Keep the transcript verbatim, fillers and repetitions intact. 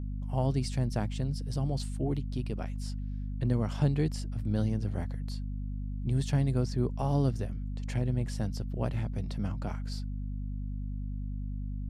all these transactions is almost forty gigabytes, and there were hundreds of millions of records. And he was trying to go through all of them to try to make sense of what happened to Mount Gox.